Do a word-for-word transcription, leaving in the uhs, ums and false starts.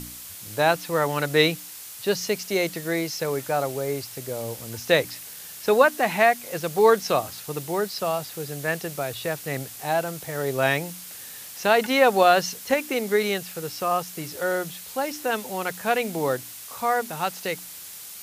That's where I want to be. Just sixty-eight degrees, so we've got a ways to go on the steaks. So what the heck is a board sauce? Well, the board sauce was invented by a chef named Adam Perry Lang. His idea was, take the ingredients for the sauce, these herbs, place them on a cutting board, carve the hot steak